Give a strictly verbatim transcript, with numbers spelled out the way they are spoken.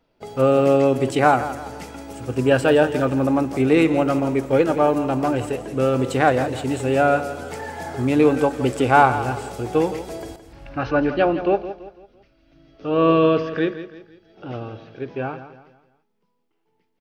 uh, B C H. Seperti biasa ya, tinggal teman-teman pilih mau nambang Bitcoin atau nambang B C H ya. Di sini saya memilih untuk B C H ya, seperti itu. Nah, selanjutnya untuk uh, script uh, script ya.